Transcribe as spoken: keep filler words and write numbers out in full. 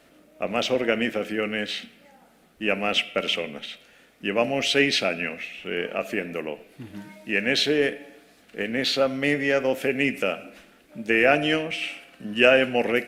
a más organizaciones y a más personas. Llevamos seis años eh, haciéndolo. Uh-huh. Y en, ese, en esa media docenita de años ya hemos